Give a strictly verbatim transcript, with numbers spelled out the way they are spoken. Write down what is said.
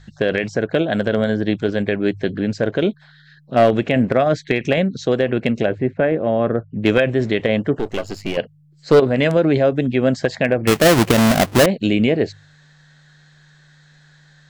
the red circle, another one is represented with the green circle. Uh, we can draw a straight line so that we can classify or divide this data into two classes here. So whenever we have been given such kind of data, we can apply linear estimation.